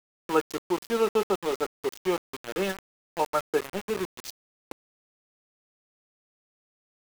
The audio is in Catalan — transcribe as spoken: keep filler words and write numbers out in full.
l'execució de totes les actuacions inherents al manteniment de domicili.